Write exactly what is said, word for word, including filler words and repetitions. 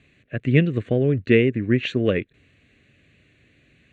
At the end of the following day they reached the lake.